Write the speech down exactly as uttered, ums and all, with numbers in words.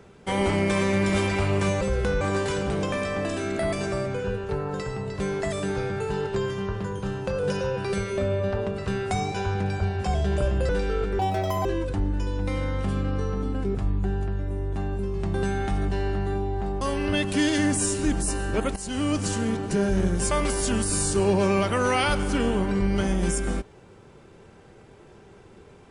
Mickey sleeps every two, three days. Sun's too sore like a ride through a maze.